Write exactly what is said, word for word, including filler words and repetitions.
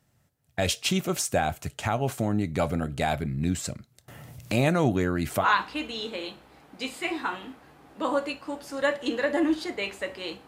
As chief of staff to California Governor Gavin Newsom, Anne O'Leary आंखें दी है जिससे हम बहुत ही खूबसूरत इंद्रधनुष देख सके